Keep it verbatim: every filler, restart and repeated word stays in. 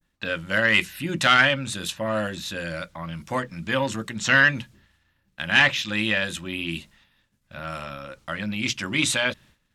The very few times, as far as uh, on important bills were concerned, and actually as we uh, are in the Easter recess,